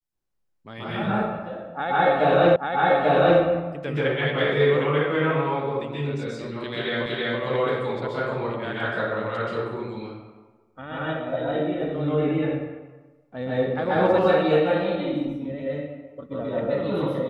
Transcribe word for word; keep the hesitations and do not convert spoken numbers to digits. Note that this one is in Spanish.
Imagínate. Ah, caray, ah, caray. Y también hay paquetes de colores, pero no de tintas, sino que le agregan colores con cosas como espinaca, remolacha o cúrcuma. Ah, Ah, caray, caray, fíjate, no no lo diría. diría. Eh, Hago hago cosas cosas aquí aquí en en y sin querer, porque la porque la verdad es que verdad es que no no sé.